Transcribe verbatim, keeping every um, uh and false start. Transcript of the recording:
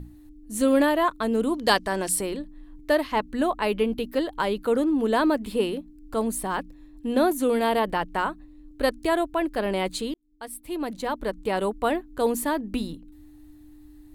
जुळणारा अनुरूप दाता नसेल, तर हॅप्लोआयडेंटिकल आईकडून मुलामध्ये कंसात न जुळणारा दाता प्रत्यारोपण करण्याची अस्थिमज्जा प्रत्यारोपण कंसात बी.